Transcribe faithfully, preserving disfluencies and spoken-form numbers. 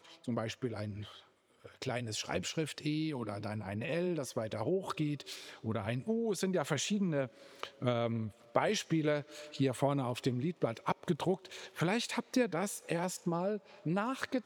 zum Beispiel ein kleines Schreibschrift-E oder dann ein L, das weiter hoch geht, oder ein U. Es sind ja verschiedene ähm, Beispiele hier vorne auf dem Liedblatt abgedruckt. Vielleicht habt ihr das erstmal nachge-